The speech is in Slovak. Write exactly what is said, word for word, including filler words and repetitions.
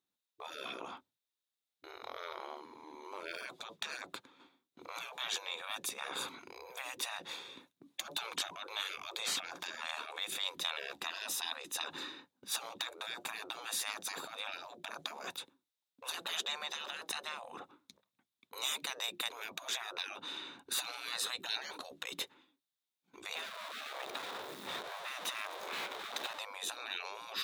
Ako tak, na bežných veciach. Viete, potom, čo od neho odišla tá jeho vyfintená trásarica, som mu tak dvakrát do mesiaca chodila upratovať. Za každý mi dal dvadsať eur. Niekedy, keď ma požiadal, som mu aj zvykla nakúpiť. Vyhovoril mi to. Viete, odkedy mi zomrel muž,